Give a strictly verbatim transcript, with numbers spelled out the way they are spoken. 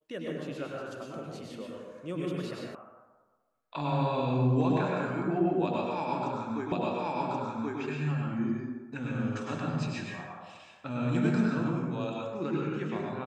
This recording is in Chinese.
电动汽车还是传统汽车？你有没有什么想法？呃，我感觉如果我的话，我可能会我的话，我可能会偏向于呃传统汽车，呃，因为可能我住的这个地方的话，